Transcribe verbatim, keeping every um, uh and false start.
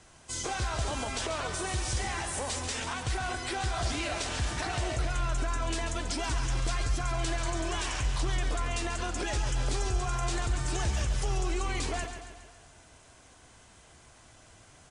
I'm a pro. I play the shots. I call the call. Yeah. Couple cars I don't never drive. Bikes I don't never ride. Crib I ain't never been. Pool I don't never swim. Fool you ain't better.